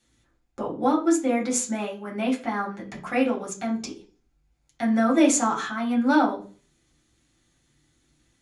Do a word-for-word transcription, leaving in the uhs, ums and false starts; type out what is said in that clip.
But what was their dismay when they found that the cradle was empty, and though they sought high and low,